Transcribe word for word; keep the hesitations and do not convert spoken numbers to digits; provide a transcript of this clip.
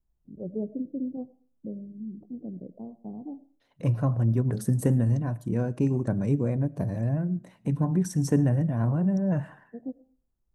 vừa vừa xinh xinh thôi, đừng, không cần phải to quá đâu. Em không hình dung được xinh xinh là thế nào chị ơi, cái gu thẩm mỹ của em nó tệ lắm, em không biết xinh xinh là thế nào hết á. Thế thôi,